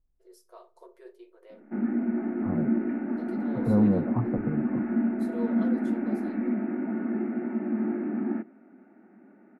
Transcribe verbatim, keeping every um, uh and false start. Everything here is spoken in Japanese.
ですか、コンピューティングで。はい。だけど、それをもうパスだったんですか？それをある中華さんに